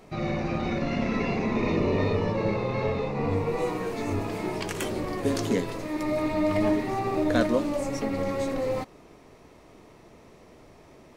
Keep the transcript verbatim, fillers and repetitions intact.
Perché? Carlo?